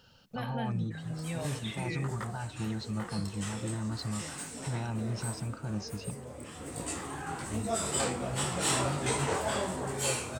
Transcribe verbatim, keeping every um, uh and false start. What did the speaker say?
然那那后你平你你有时自己在中去？国读大学有什么感觉吗？就是有没有什么特别让你印象深刻的事情？